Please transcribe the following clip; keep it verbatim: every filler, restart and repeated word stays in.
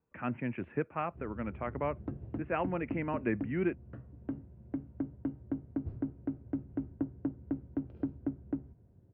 Conscientious Hip Hop that we're going to talk about. This album, when it came out, debuted at